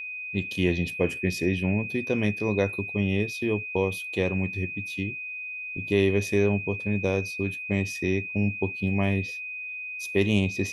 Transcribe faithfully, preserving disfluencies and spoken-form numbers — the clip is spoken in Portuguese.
e que a gente pode conhecer junto, e também tem lugar que eu conheço e eu posso, quero muito repetir, e que aí vai ser uma oportunidade sua de conhecer com um pouquinho mais experiência,